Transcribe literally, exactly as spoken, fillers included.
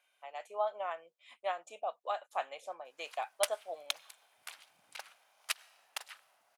หายนะที่ว่างานงานที่แบบว่าฝันในสมัยเด็กอะก็จะตรง